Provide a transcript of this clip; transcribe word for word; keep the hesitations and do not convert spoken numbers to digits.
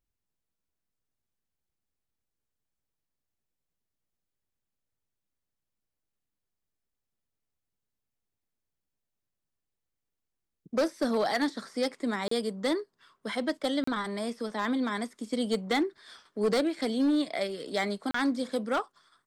بص، هو انا شخصيه اجتماعيه جدا، واحب اتكلم مع الناس واتعامل مع ناس كتير جدا. وده بيخليني آه، يعني يكون عندي خبره